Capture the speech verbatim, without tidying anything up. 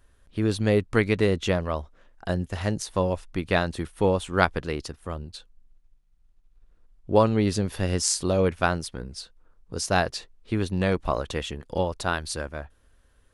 He was made brigadier general, and henceforth began to force rapidly to the front. One reason for his slow advancement was that he was no politician or time server.